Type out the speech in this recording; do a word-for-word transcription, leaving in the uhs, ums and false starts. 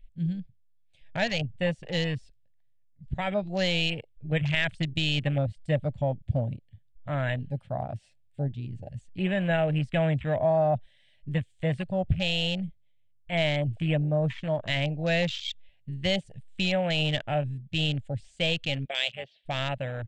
Mm-hmm. I think this is probably would have to be the most difficult point on the cross for Jesus, even though he's going through all the physical pain and the emotional anguish. This feeling of being forsaken by his Father